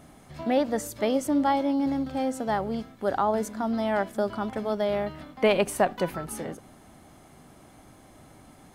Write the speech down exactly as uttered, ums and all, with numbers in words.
Made the space inviting in M K so that we would always come there or feel comfortable there. They accept differences.